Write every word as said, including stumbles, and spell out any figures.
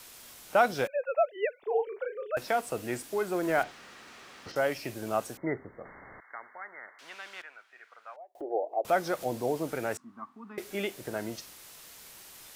Также этот объект должен предназначаться для использования следующие двенадцать месяцев. Компания не намерена перепродавать его, а также он должен приносить доходы или экономические.